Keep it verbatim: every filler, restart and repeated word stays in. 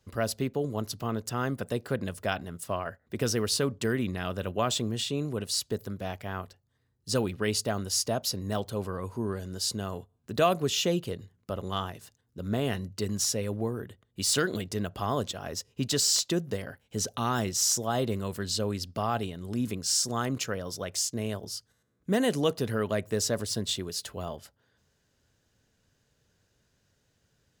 impress people once upon a time, but they couldn't have gotten him far, because they were so dirty now that a washing machine would have spit them back out. Zoe raced down the steps and knelt over Uhura in the snow. The dog was shaken, but alive. The man didn't say a word. He certainly didn't apologize. He just stood there, his eyes sliding over Zoe's body and leaving slime trails like snails. Men had looked at her like this ever since she was twelve.